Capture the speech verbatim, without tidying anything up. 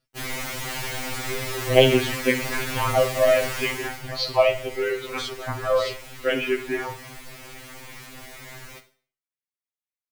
Rangers predict not out Brian Ziegler, despite the moves of Super Curry, friendship deal.